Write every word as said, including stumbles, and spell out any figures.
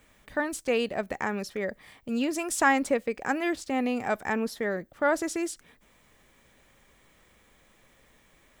current state of the atmosphere and using scientific understanding of atmospheric processes